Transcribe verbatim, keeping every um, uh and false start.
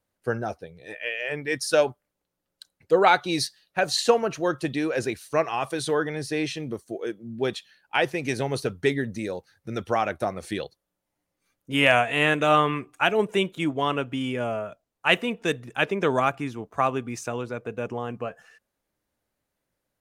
for nothing. And it's so the Rockies have so much work to do as a front office organization before, which I think is almost a bigger deal than the product on the field. Yeah. And um, I don't think you want to be, uh, I think the, I think the Rockies will probably be sellers at the deadline, but